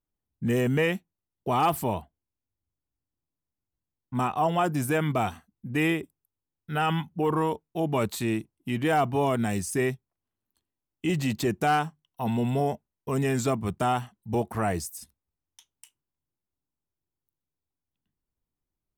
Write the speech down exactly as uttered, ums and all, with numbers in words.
na-eme kwa afọ ma ọnwa Disemba dị na mkpụrụ ụbọchị iri abụọ na ise iji cheta ọmụmụ onye nzọpụta bụ Kraịst.